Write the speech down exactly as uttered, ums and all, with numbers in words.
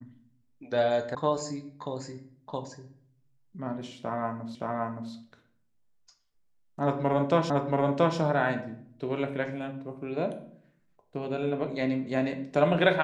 ده كان قاسي قاسي قاسي. معلش، تعالى عن نفسك، تعالى عن نفسك. انا اتمرنتها انا اتمرنتها شهر عادي، كنت بقول لك الاكل اللي انا كنت باكله ده كنت هو ده اللي انا بق... يعني يعني طالما غيرك